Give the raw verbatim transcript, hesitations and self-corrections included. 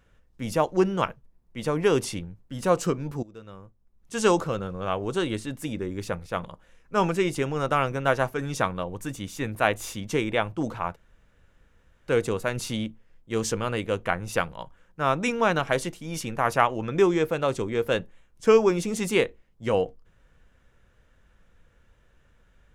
比较温暖、比较热情、比较淳朴的呢？这是有可能的啦，我这也是自己的一个想象啊。那我们这期节目呢，当然跟大家分享了我自己现在骑这一辆杜卡的九三七有什么样的一个感想哦。那另外呢，还是提醒大家，我们六月份到九月份车闻新世界有